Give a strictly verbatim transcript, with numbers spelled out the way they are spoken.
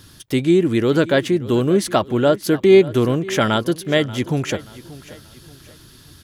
तिगीर विरोधकाची दोनूय स्कापुला चटयेक धरून क्षणांतच मॅच जिखूंक शकता.